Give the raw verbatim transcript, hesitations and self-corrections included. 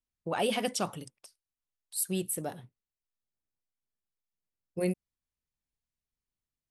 واي حاجه شوكليت، سويتس بقى. وانت؟